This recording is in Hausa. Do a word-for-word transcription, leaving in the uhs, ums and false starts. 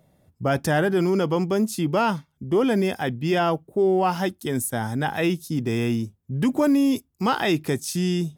Ba tare da nuna bambanci ba, dole ne a biya kowa haƙƙinsa na aiki da ya yi. Duk wani ma'aikaci